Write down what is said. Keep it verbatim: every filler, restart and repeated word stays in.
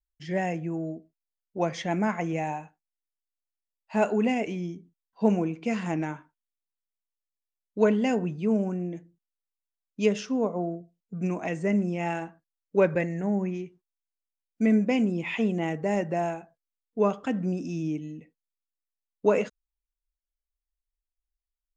جايو وشمعيا، هؤلاء هم الكهنة. واللاويون يشوع بن أزنيا وبنوي من بني حيناداد وقدمئيل، وإخوة